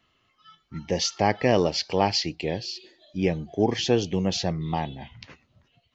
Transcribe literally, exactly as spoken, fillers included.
Destaca a les clàssiques i en curses d'una setmana.